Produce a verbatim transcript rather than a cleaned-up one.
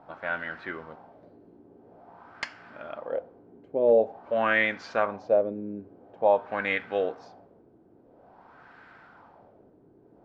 my family or two. Uh, we're at twelve point seven seven, twelve point eight volts.